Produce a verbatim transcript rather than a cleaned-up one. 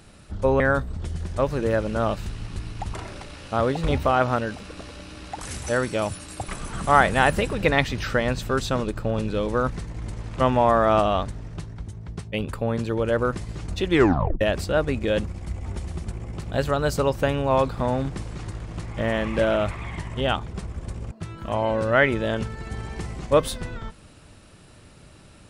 here. Hopefully they have enough. Alright, we just need five hundred. There we go. Alright, now I think we can actually transfer some of the coins over from our uh, bank coins or whatever. Should be that, so that'll be good. Let's run this little thing log home. And, uh, yeah. Alrighty then. Whoops.